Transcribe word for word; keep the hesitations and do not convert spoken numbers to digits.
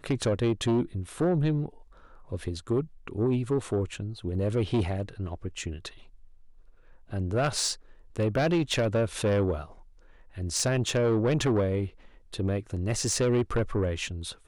Quixote to inform him of his good or evil fortunes whenever he had an opportunity. And thus they bade each other farewell, and Sancho went away to make the necessary preparations